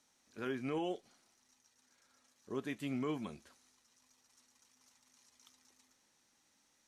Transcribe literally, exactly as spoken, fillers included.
there is no rotating movement.